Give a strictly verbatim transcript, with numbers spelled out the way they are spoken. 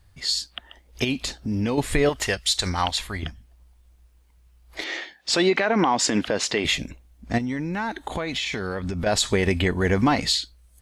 Eight no-fail tips to mouse freedom. So you got a mouse infestation, and you're not quite sure of the best way to get rid of mice.